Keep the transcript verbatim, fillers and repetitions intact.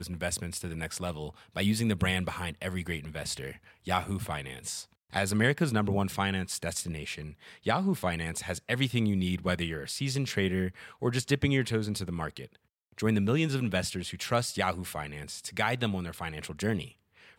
investments to the next level by using the brand behind every great investor, Yahoo Finance. As America's number one finance destination, Yahoo Finance has everything you need, whether you're a seasoned trader or just dipping your toes into the market. Join the millions of investors who trust Yahoo Finance to guide them on their financial journey.